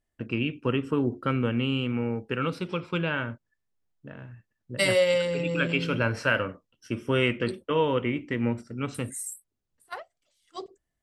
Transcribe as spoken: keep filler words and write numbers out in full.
La que vi por ahí fue Buscando a Nemo, pero no sé cuál fue la, la, la- la primera película que ellos Eh, lanzaron. Si fue Toy Story, ¿viste? Monster, no sé. ¿Sabes?